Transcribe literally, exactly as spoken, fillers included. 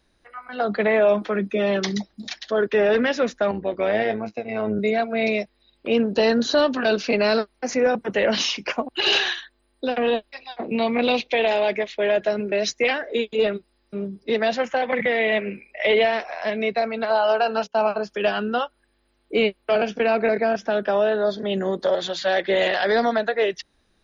No me lo creo porque, porque hoy me asusta un poco, ¿eh? Hemos tenido un día muy intenso, pero al final ha sido apoteósico. La verdad es que no, no me lo esperaba que fuera tan bestia y, y me ha asustado porque ella, Anita, mi nadadora, no estaba respirando y no ha respirado creo que hasta el cabo de dos minutos. O sea que ha habido un momento que he dicho,